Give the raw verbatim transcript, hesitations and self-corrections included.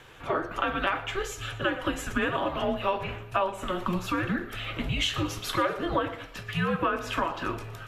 part. I'm an actress, and I play Savannah on Holly Hobbie, Allison on Ghost Rider, and you should go subscribe and like to P O I Vibes Toronto.